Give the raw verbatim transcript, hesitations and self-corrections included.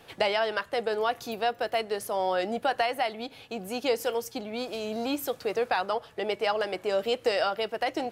D'ailleurs, il y a Martin Benoît qui va peut-être de son euh, hypothèse à lui. Il dit que selon ce qu'il lui il lit sur Twitter, pardon, le météore, la météorite euh, aurait peut-être une